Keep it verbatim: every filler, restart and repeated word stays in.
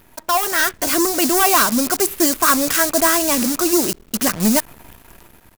โต้นะแต่ถ้ามึงไปด้วยอ่ะมึงก็ไปซื้อฟาร์มข้างๆก็ได้ไงแล้วมึงก็อยู่อีกอีกหลังนึงอ่ะ